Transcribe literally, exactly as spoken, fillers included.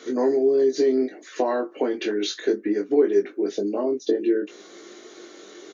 Normalizing far pointers could be avoided with a non-standard